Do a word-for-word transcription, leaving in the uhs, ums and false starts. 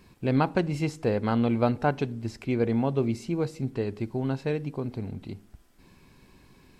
Le mappe di sistema hanno il vantaggio di descrivere in modo visivo e sintetico una serie di contenuti.